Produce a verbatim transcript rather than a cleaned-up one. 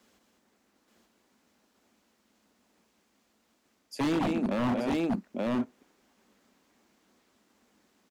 Sim, é, sim, é.